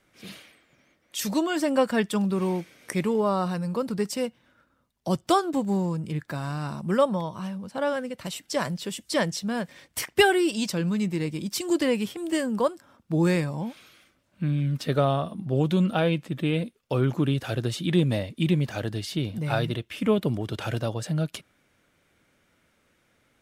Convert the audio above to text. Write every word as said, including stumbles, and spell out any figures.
죽음을 생각할 정도로 괴로워하는 건 도대체 어떤 부분일까? 물론 뭐, 아유, 뭐 살아가는 게 다 쉽지 않죠. 쉽지 않지만 특별히 이 젊은이들에게, 이 친구들에게 힘든 건 뭐예요? 음, 제가 모든 아이들의 얼굴이 다르듯이 이름에 이름이 다르듯이 네. 아이들의 필요도 모두 다르다고 생각해.